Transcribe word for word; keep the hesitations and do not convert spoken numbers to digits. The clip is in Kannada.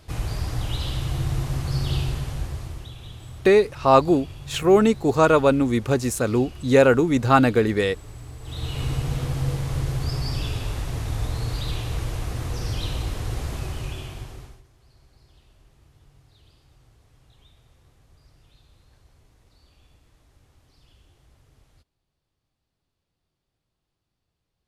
ಟೆ ಹಾಗೂ ಶ್ರೋಣಿ ಕುಹರವನ್ನು ವಿಭಜಿಸಲು ಎರಡು ವಿಧಾನಗಳಿವೆ.